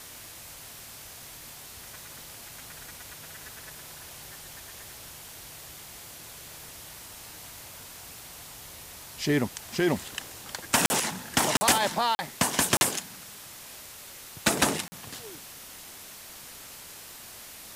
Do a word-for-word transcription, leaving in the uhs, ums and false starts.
Shoot him, shoot him. Up high, up high.